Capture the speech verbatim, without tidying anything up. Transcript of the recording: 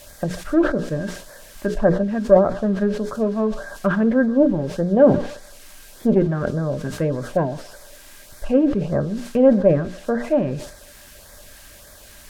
As proof of this, the peasant had brought from Vislokovo a hundred rubles in notes. He did not know that they were false, paid to him in advance for hay.